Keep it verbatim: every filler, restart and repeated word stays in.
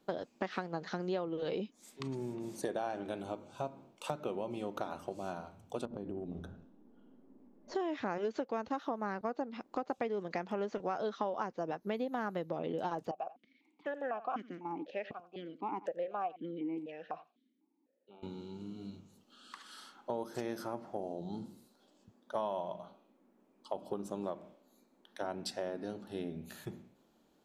เปิดไปครั้งนั้นครั้งเดียวเลยอืมเสียดายเหมือนกันครับถ้าถ้าเกิดว่ามีโอกาสเขามาก็จะไปดูเหมือนกันใช่ค่ะรู้สึกว่าถ้าเขามาก็จะก็จะไปดูเหมือนกันเพราะรู้สึกว่าเออเขาอาจจะแบบไม่ได้มาบ่อยๆหรืออาจจะแบบถ้ามาก็อาจจะมาแค่ครั้งเดียวหรือก็อาจจะไม่มาอีกเลยอะไรเงี้ยค่ะอืมโอเคครับผมก็ขอบคุณสำหรับการแชร์เรื่องเพลง